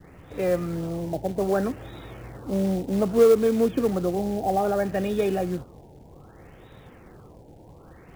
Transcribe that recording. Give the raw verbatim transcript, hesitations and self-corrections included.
eh, bastante bueno. Mm, no pude dormir mucho, porque me tocó al lado de la ventanilla y la lluvia.